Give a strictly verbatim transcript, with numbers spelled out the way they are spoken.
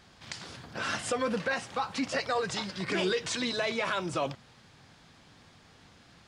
Some of the best battery technology you can Mate. literally lay your hands on.